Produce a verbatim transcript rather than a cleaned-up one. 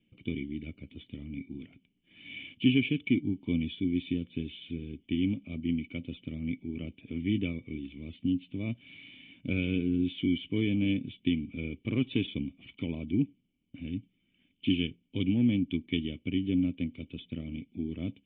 ktorý vydá katastrálny úrad. Čiže všetky úkony súvisiace s tým, aby mi katastrálny úrad vydali z vlastníctva, sú spojené s tým procesom vkladu. Hej. Čiže od momentu, keď ja prídem na ten katastrálny úrad,